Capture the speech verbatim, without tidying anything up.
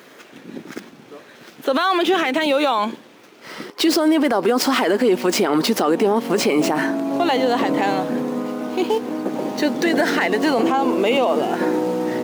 走吧，我们去海滩游泳。据说聂北岛不用出海都可以浮潜，我们去找个地方浮潜一下。后来就是海滩了，嘿嘿，就对着海的这种它没有了。